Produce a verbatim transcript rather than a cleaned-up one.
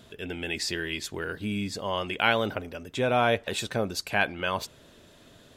in the miniseries where he's on the island hunting down the Jedi. It's just kind of this cat and mouse.